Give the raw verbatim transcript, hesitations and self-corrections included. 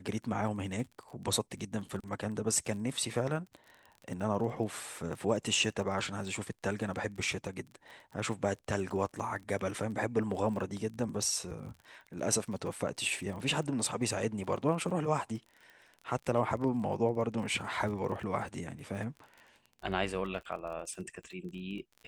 جريت معاهم هناك واتبسطت جدا في المكان ده، بس كان نفسي فعلا ان انا اروحه في في وقت الشتاء بقى، عشان عايز اشوف التلج. انا بحب الشتاء جدا، اشوف بقى التلج واطلع على الجبل، فاهم؟ بحب المغامرة دي جدا، بس آه، للاسف ما توفقتش فيها. مفيش حد من اصحابي يساعدني برضه، انا مش هروح لوحدي. حتى لو حابب الموضوع برضه مش حابب اروح لوحدي، يعني فاهم؟ انا عايز اقول لك على سانت كاترين دي،